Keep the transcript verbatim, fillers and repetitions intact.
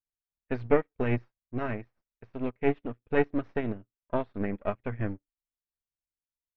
His birthplace, Nice, is the location of Place Massena, also named after him.